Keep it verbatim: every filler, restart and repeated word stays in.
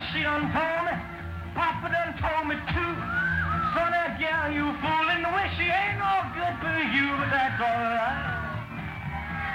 She done told me, Papa done told me too. Son, that gal you fooling the way she ain't no good for you, but that's all right.